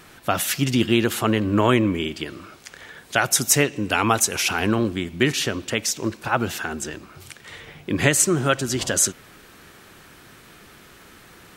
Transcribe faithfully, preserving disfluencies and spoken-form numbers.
war viel die Rede von den neuen Medien. Dazu zählten damals Erscheinungen wie Bildschirmtext und Kabelfernsehen. In Hessen hörte sich das